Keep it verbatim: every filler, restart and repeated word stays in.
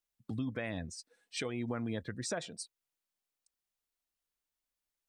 blue bands showing you when we entered recessions.